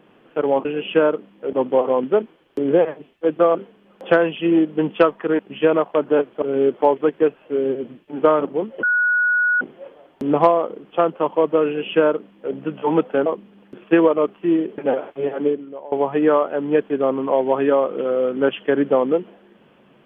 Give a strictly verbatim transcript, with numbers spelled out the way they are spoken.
فرمانده شهر دا باراندن و دا چنجی بنچاب کرد جانا خود پازده کس دار بون نها چند تا خدا شهر دو دومتن سه ولاتی یعنی آواهی امنیتی دانن آواهی لشکری دانن